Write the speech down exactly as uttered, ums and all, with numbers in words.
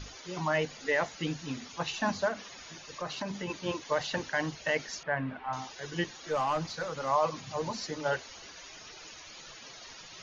my way of thinking. Questions are question thinking, question context, and uh, ability to answer. They're all almost similar.